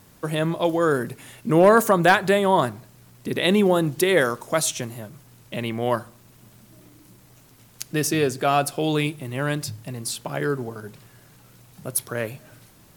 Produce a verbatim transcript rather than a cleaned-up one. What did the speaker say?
for him a word, nor from that day on did anyone dare question him anymore. This is God's holy, inerrant, and inspired word. Let's pray.